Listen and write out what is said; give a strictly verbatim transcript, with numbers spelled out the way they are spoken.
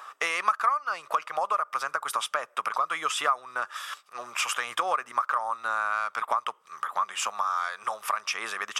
E Macron in qualche modo rappresenta questo aspetto, per quanto io sia un, un sostenitore di Macron, per quanto, per quanto insomma non francese, vedi,